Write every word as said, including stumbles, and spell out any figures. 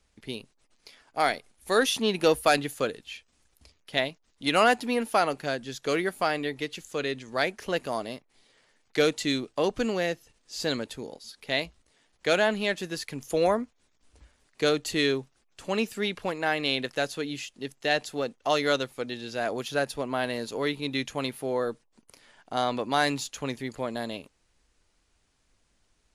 Peeing. Alright, first you need to go find your footage. Okay? You don't have to be in Final Cut. Just go to your Finder, get your footage, right-click on it, go to Open with Cinema Tools. Okay? Go down here to this Conform, go to twenty-three point nine eight if that's what you sh if that's what all your other footage is at, which that's what mine is, or you can do twenty-four, um, but mine's twenty-three point nine eight.